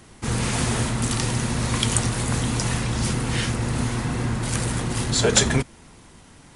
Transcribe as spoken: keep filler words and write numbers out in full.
So to